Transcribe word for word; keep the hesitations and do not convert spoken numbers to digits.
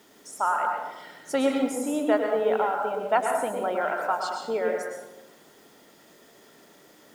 side. So you can see that the, uh, the investing layer of fascia here is